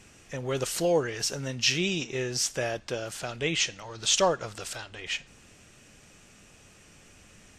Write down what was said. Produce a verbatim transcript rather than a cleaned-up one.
and where the floor is, and then G is that uh, foundation, or the start of the foundation.